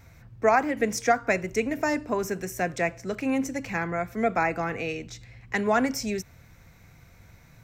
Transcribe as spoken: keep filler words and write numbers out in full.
Broad had been struck by the dignified pose of the subject looking into the camera from a bygone age, and wanted to use